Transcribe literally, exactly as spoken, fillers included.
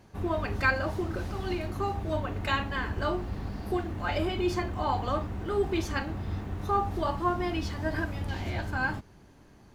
ครัวเหมือนกันแล้วคุณก็ต้องเลี้ยงครอบครัวเหมือนกันน่ะแล้วคุณปล่อยให้ดิฉันออกแล้วลูกดิฉันครอบครัวพ่อแม่ดิฉันจะทำยังไงอะคะ